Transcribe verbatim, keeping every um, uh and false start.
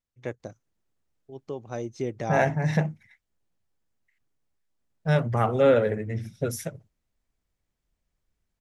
এটারটা। ও তো ভাই যে ডাক। হ্যাঁ হ্যাঁ হ্যাঁ, ভালো জিনিস বলছো।